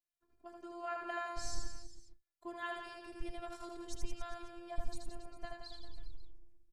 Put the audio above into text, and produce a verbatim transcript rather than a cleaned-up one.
Cuando hablas con alguien que tiene baja autoestima y haces preguntas,